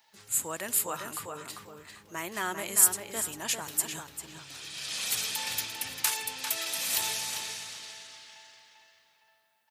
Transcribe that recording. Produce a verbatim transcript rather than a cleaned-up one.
Vor den Vorhang holt. Mein Name ist Verena Schwarzinger.